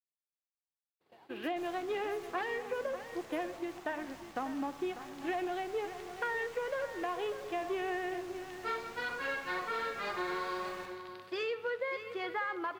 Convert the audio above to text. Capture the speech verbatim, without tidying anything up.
J'aimerais mieux un jeune ou qu'un vieux sage, sans mentir. J'aimerais mieux un jeune mari qu'un vieux. Si vous étiez à ma